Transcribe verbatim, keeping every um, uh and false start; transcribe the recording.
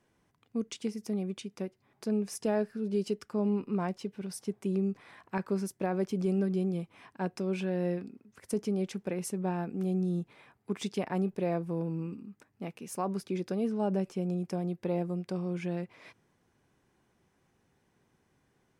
Určite si to nevyčítať. Ten vzťah s dieťatkom máte proste tým, ako sa správate dennodenne. A to, že chcete niečo pre seba, není určite ani prejavom nejakej slabosti, že to nezvládate, není to ani prejavom toho, že